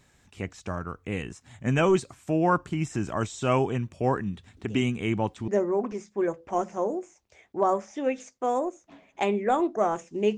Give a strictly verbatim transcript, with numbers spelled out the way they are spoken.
Kickstarter is. And those four pieces are so important to yes. being able to... The road is full of potholes, while sewage spills and long grass make